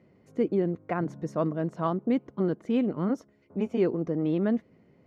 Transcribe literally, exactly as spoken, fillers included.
ihren ganz besonderen Sound mit und erzählen uns, wie sie ihr Unternehmen